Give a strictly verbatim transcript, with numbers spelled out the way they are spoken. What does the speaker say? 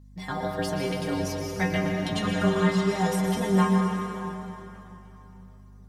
hell for somebody that kills pregnant women and children. Oh gosh, yes. I can imagine.